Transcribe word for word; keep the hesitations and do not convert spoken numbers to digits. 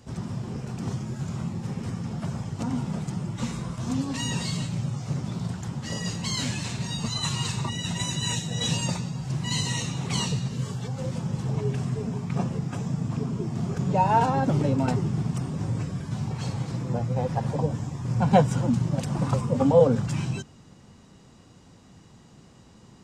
Giá đồng này mà và cái cắt cái môn